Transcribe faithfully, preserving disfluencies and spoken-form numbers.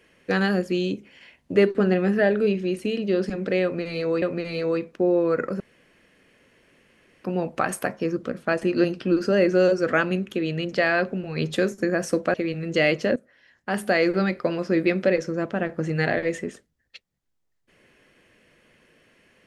ganas así de ponerme a hacer algo difícil, yo siempre me voy, me voy por, o sea, como pasta, que es súper fácil, o incluso de esos ramen que vienen ya como hechos, de esas sopas que vienen ya hechas, hasta eso me como, soy bien perezosa para cocinar a veces.